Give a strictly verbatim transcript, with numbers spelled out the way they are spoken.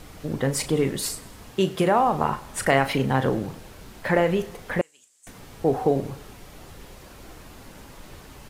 Ordens grus. I grava ska jag finna ro. Klövit, klövit och ho.